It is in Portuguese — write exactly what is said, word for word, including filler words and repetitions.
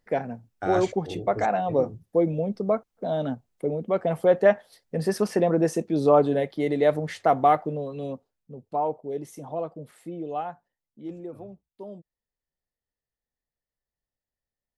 cara. Pô, eu Acho, curti pô, pra caramba. gostei. Foi muito bacana. Foi muito bacana. Foi até. Eu não sei se você lembra desse episódio, né? Que ele leva uns tabaco no, no, no palco, ele se enrola com um fio lá e ele levou um tombo.